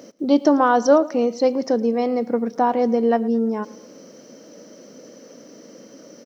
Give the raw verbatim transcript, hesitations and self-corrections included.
De Tomaso, che in seguito divenne proprietario della vigna.